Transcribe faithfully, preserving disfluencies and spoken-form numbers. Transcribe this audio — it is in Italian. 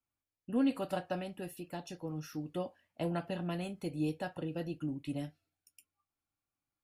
L'unico trattamento efficace conosciuto è una permanente dieta priva di glutine.